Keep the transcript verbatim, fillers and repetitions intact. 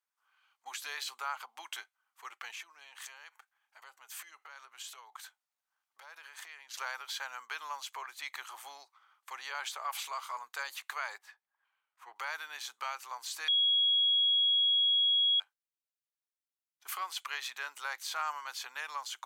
Moest deze dagen boeten voor de pensioeningreep en werd met vuurpijlen bestookt. Beide regeringsleiders zijn hun binnenlandspolitieke gevoel voor de juiste afslag al een tijdje kwijt. Voor beiden is het buitenland steeds... De Franse president lijkt samen met zijn Nederlandse